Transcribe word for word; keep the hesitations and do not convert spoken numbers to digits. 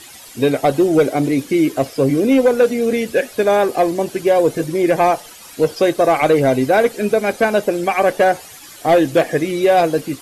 للعدو الأمريكي الصهيوني والذي يريد احتلال المنطقة وتدميرها والسيطرة عليها. لذلك عندما كانت المعركة البحرية التي